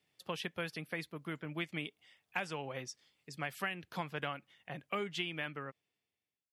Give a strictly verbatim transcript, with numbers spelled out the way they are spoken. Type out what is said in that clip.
Shitposting Facebook group, and with me, as always, is my friend, confidant, and O G member of